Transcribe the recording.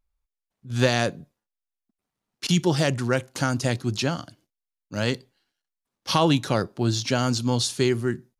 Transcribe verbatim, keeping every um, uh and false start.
that people had direct contact with John, right? Polycarp was John's most favorite